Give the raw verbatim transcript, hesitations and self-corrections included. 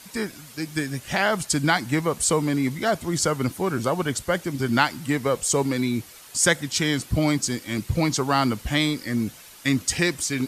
the, the, the, the Cavs to not give up so many. If you got three seven footers, I would expect them to not give up so many second chance points and, and points around the paint and and tips and,